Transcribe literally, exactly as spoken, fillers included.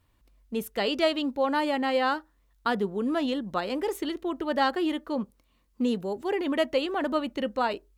நீ sky diving போனாய், அணாயா! அது உண்மையில் பயங்கர சிலிர்ப்பூட்டுவதாக இருக்கும். நீ ஒவ்வொரு நிமிடத்தையும் அனுபவித்திருப்பாய்.